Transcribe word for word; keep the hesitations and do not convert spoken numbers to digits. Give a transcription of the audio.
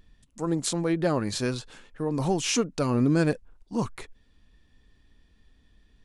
running somebody down, he says. He'll run the whole shoot down in a minute. Look.